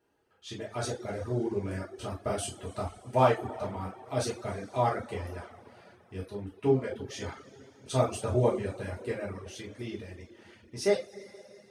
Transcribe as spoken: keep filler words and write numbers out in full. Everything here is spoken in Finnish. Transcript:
sinne asiakkaiden ruudulle ja sä oot päässyt tota, vaikuttamaan asiakkaiden arkeen ja, ja tullut tunnetuksi ja saanut sitä huomiota ja generoinut siitä liidejä, niin, niin se,